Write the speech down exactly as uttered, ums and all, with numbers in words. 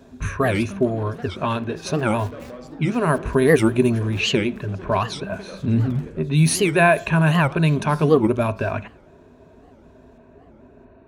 pray for is odd that somehow even our prayers are getting reshaped in the process. Mm-hmm. Do you see that kind of happening? Talk a little bit about that. Like,